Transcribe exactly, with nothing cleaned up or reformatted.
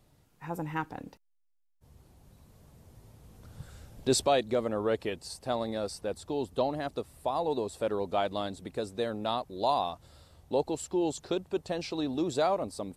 hasn't happened. Despite Governor Ricketts telling us that schools don't have to follow those federal guidelines because they're not law, local schools could potentially lose out on some